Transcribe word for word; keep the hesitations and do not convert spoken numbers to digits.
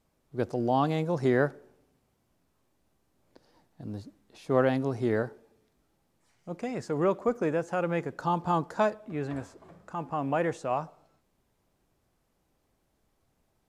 We've got the long angle here and the short angle here. Okay, so real quickly, that's how to make a compound cut using a compound miter saw.